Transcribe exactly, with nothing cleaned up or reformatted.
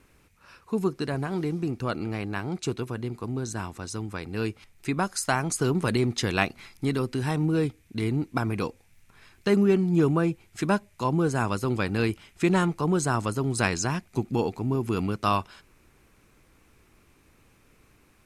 Khu vực từ Đà Nẵng đến Bình Thuận ngày nắng, chiều tối và đêm có mưa rào và dông vài nơi. Phía Bắc sáng sớm và đêm trời lạnh, nhiệt độ từ hai mươi đến ba mươi độ. Tây Nguyên nhiều mây, phía Bắc có mưa rào và dông vài nơi, phía Nam có mưa rào và dông rải rác, cục bộ có mưa vừa mưa to.